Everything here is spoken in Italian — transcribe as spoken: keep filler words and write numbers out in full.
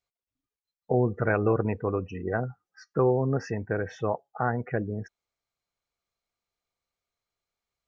Oltre all'ornitologia, Stone si interessò anche agli insetti.